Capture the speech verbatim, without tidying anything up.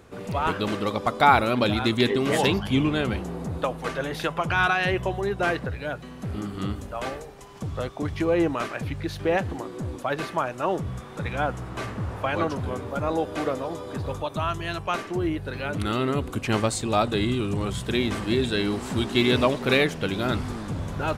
Pegamos droga pra caramba ali, devia ter uns cem quilos, né, velho? Então, fortaleceu pra caralho aí a comunidade, tá ligado? Uhum. Então, então curtiu aí, mano. Mas fica esperto, mano. Não faz isso mais não, tá ligado? Não vai, não, não, não vai na loucura não, porque senão pode dar uma merda pra tu aí, tá ligado? Não, não, porque eu tinha vacilado aí umas três vezes, aí eu fui queria dar um crédito, tá ligado? Não,